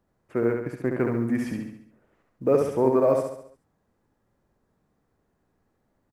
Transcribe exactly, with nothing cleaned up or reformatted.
في بيس ميكر من دي سي. بس فهو ده الأصل.